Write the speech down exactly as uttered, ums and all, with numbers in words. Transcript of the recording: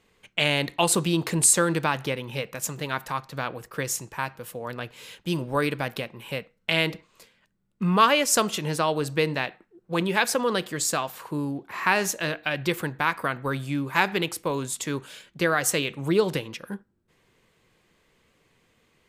And also being concerned about getting hit. That's something I've talked about with Chris and Pat before, and like being worried about getting hit. And my assumption has always been that when you have someone like yourself who has a, a different background where you have been exposed to, dare I say it, real danger,